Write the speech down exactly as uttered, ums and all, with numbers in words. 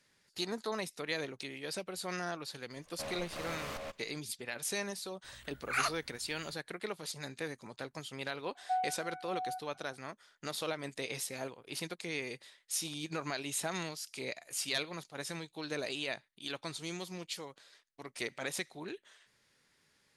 Tiene toda una historia de lo que vivió esa persona, los elementos que le hicieron eh, inspirarse en eso, el proceso de creación. O sea, creo que lo fascinante de como tal consumir algo es saber todo lo que estuvo atrás, ¿no? No solamente ese algo. Y siento que si normalizamos que si algo nos parece muy cool de la I A y lo consumimos mucho porque parece cool,